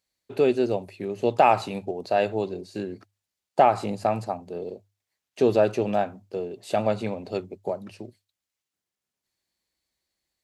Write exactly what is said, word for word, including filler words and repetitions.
对这种比如说大型火灾或者是大型商场的救灾救难的相关新闻特别关注。